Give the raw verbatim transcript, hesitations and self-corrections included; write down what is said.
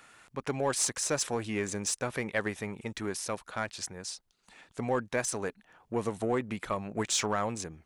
But the more successful he is in stuffing everything into his self-consciousness, the more desolate will the void become which surrounds him.